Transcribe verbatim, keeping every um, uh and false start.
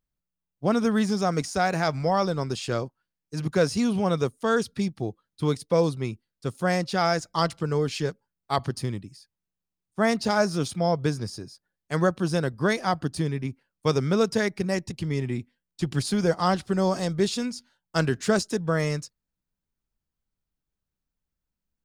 One of the reasons I'm excited to have Marlon on the show is because he was one of the first people to expose me to franchise entrepreneurship opportunities. Franchises are small businesses and represent a great opportunity for the military-connected community to pursue their entrepreneurial ambitions under trusted brands